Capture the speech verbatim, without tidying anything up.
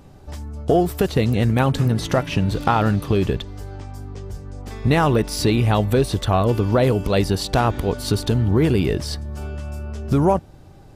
All fitting and mounting instructions are included. Now let's see how versatile the Railblazer Starport system really is. The rod